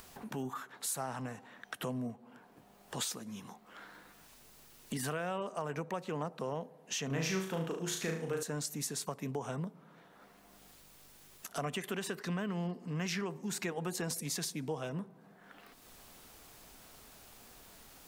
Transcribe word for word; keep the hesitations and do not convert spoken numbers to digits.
Bůh sáhne k tomu poslednímu. Izrael ale doplatil na to, že nežil v tomto úzkém obecenství se svatým Bohem. Ano, těchto deset kmenů nežilo v úzkém obecenství se svým Bohem,